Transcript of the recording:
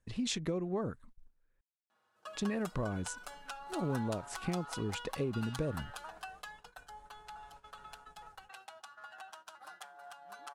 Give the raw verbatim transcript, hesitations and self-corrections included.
that he should go to work. It's an enterprise. No one locks counselors to aid and abet him.